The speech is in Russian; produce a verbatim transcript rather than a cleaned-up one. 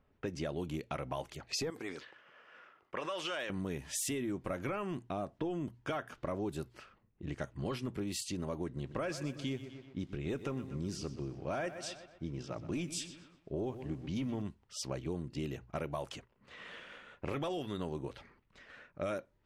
Это «Диалоги о рыбалке». Всем привет. Продолжаем мы серию программ о том, как проводят или как можно провести новогодние праздники и при этом не забывать и не забыть о любимом своем деле, о рыбалке. Рыболовный Новый год.